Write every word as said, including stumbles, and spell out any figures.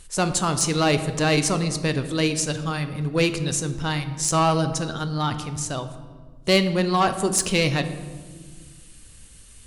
Sometimes he lay for days on his bed of leaves at home in weakness and pain, silent and unlike himself. Then, when Lightfoot's care had